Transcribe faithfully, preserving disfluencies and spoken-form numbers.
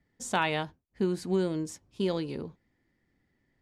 Messiah, whose wounds heal you.